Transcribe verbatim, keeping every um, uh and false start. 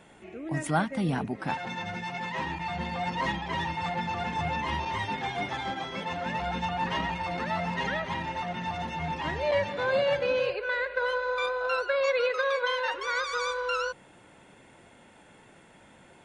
Od Zlata jabuka.